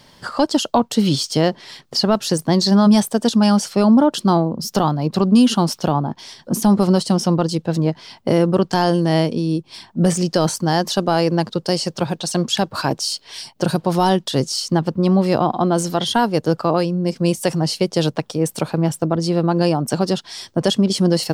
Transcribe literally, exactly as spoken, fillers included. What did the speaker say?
Chociaż oczywiście trzeba przyznać, że no miasta też mają swoją mroczną stronę i trudniejszą stronę. Z całą pewnością są bardziej pewnie brutalne i bezlitosne. Trzeba jednak tutaj się trochę czasem przepchać, trochę powalczyć. Nawet nie mówię o, o nas w Warszawie, tylko o innych miejscach na świecie, że takie jest trochę miasto bardziej wymagające. Chociaż no też mieliśmy doświadczenie